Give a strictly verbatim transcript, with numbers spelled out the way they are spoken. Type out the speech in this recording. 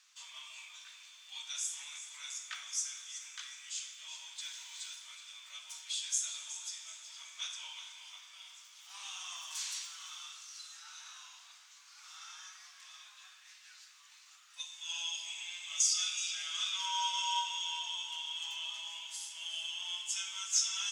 هممون با دستان پر از مراسم بیرون بریم انشاءالله حاجت و حاجتمندان روا بشه. صلواتی بر محمد و آل محمد. اللهم صل علی فاطمة